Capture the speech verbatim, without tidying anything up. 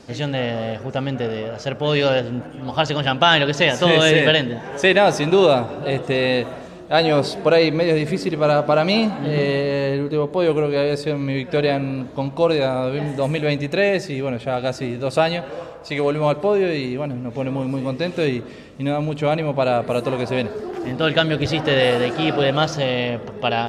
Decisión de justamente de hacer podio, de mojarse con champán, lo que sea, todo sí, es sí. diferente. Sí, nada, sin duda. Este, años por ahí medio difíciles para, para mí. Uh-huh. eh, el último podio creo que había sido mi victoria en Concordia dos mil veintitrés y bueno, ya casi dos años. Así que volvimos al podio y bueno, nos pone muy, muy contentos y, y nos da mucho ánimo para, para todo lo que se viene. En todo el cambio que hiciste de, de equipo y demás, eh, para